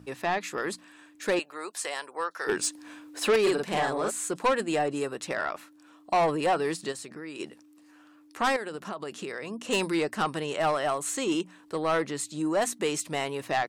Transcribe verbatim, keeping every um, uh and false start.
manufacturers, trade groups, and workers. Three of the panelists supported the idea of a tariff. All the others disagreed. Prior to the public hearing, Cambria Company L L C, the largest U S based manufacturer,